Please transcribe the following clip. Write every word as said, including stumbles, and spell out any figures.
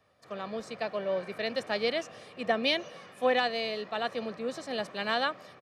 Con la música, con los diferentes talleres y también fuera del Palacio Multiusos, en la explanada.